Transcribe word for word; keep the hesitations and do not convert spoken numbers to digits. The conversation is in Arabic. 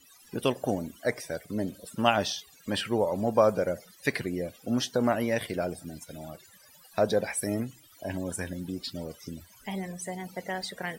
يطلقون أكثر من اثني عشر مشروع ومبادرة فكرية ومجتمعية خلال ثمان سنوات. هاجر حسين، أهلا وسهلا بيك، نورتينا. أهلا وسهلا فتاة، شكرا